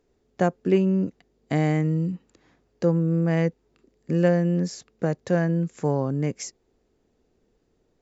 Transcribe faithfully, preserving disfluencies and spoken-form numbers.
doubling an pattern for next